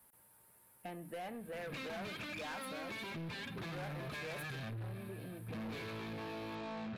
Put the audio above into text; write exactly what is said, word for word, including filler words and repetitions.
And then there were the others who were interested only in gold.